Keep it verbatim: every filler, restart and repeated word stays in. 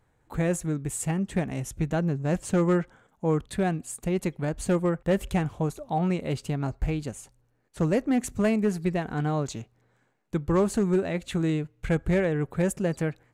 Queries will be sent to an A S P dot net web server or to a static web server that can host only H T M L pages. So let me explain this with an analogy. The browser will actually prepare a request letter